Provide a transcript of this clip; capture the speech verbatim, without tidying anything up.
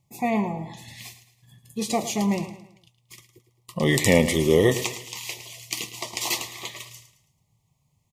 Family. You start showing me. Oh, you can do there.